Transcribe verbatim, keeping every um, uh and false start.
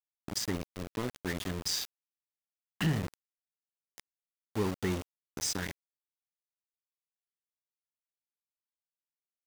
in both regions will be the same.